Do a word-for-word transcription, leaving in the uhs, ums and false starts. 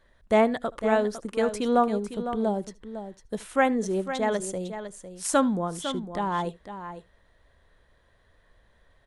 Then uprose the guilty longing for blood, the frenzy of jealousy. Someone should die.